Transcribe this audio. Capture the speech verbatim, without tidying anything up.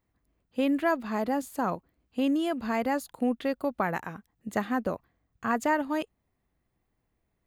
Hendra virus ᱥᱟᱣ ᱦᱮᱱᱤᱯᱟ virus ᱠᱷᱩᱸᱴ ᱨᱮᱠᱚ ᱯᱟᱲᱟᱜᱼᱟ, ᱡᱟᱦᱟᱸ ᱫᱚ ᱟᱡᱟᱨ ᱦᱚᱸᱭ